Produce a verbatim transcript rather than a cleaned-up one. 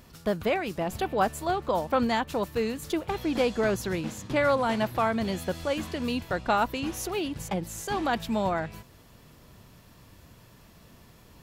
The very best of what's local, from natural foods to everyday groceries. Carolina Farmin' is the place to meet for coffee, sweets, and so much more.